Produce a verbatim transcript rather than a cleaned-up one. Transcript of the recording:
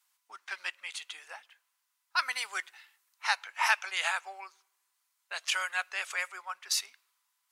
would permit me to do that. I mean, he would hap- happily have all that thrown up there for everyone to see.